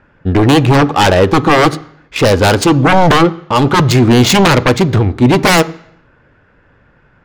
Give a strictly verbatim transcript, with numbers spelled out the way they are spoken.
डिणी घेवंक आडायतकच शेजारचे गुंड आमकां जिवेशी मारपाची धमकी दितात.